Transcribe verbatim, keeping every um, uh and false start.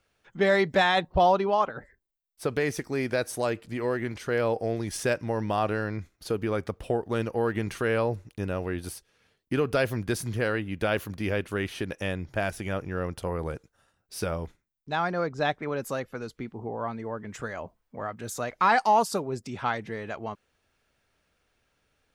very bad quality water. So basically, that's like the Oregon Trail only set more modern. So it'd be like the Portland Oregon Trail, you know, where you just you don't die from dysentery, you die from dehydration and passing out in your own toilet. So now I know exactly what it's like for those people who are on the Oregon Trail, where I'm just like, I also was dehydrated at one.